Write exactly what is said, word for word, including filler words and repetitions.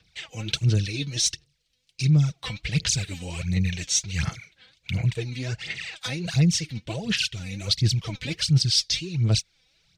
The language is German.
Und unser Leben ist immer komplexer geworden in den letzten Jahren. Und wenn wir einen einzigen Baustein aus diesem komplexen System, was